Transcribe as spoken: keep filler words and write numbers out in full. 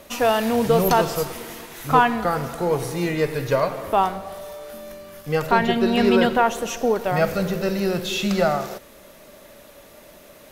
Nudosat nuk kanë kohë zirje të gjatë. Po. Kanë një minutash të shkurtër. Mjafton që të lidhet shija